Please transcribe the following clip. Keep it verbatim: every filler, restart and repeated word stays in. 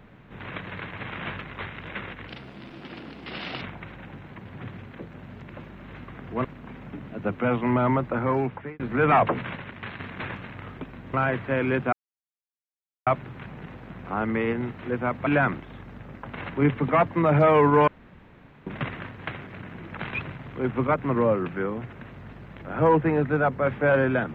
Well, at the present moment, the whole street is lit up. When I say lit up, I mean lit up by lamps. We've forgotten the whole royal... We've forgotten the royal review. The whole thing is lit up by fairy lamps.